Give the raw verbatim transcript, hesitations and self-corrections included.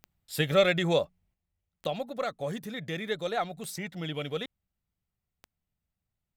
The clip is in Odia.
ଶୀଘ୍ର ରେଡି ହୁଅ! ତମକୁ ପରା କହିଥିଲି ଡେରିରେ ଗଲେ ଆମକୁ ସିଟ୍ ମିଳିବନି ବୋଲି ।